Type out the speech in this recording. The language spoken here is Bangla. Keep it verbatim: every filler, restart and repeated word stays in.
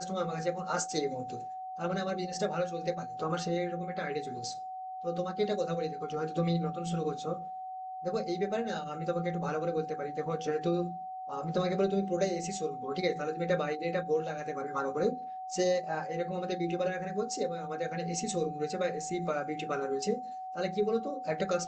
কাস্টমার আমার কাছে এখন আসছে এই মুহূর্তে, তার মানে আমার বিজনেসটা ভালো চলতে পারে। তো আমার সেই রকম একটা আইডিয়া চলে আসছে। তো তোমাকে এটা কথা বলি, দেখো যেহেতু তুমি নতুন শুরু করছো, দেখো এই ব্যাপারে না আমি তোমাকে একটু ভালো করে বলতে পারি। দেখো যেহেতু আমি তোমাকে বলে তুমি পুরোটাই এসি শোরুম করো, ঠিক আছে, তাহলে তুমি এটা বাইরে এটা বোর্ড লাগাতে পারবে ভালো করে, সে এরকম আমাদের বিউটি পার্লার এখানে করছি এবং আমাদের এখানে এসি শোরুম রয়েছে বা এসি বিউটি পার্লার রয়েছে। তাহলে কি বলতো, একটা